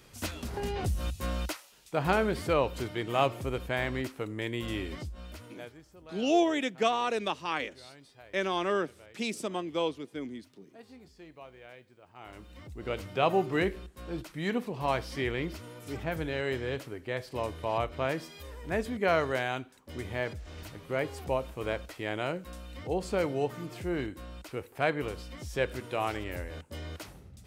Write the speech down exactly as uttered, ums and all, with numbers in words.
The home itself has been loved for the family for many years. Glory to God in the highest, and on earth peace among those with whom he's pleased. As you can see by the age of the home, we've got double brick, there's beautiful high ceilings, we have an area there for the gas log fireplace, and as we go around we have a great spot for that piano, also walking through to a fabulous separate dining area.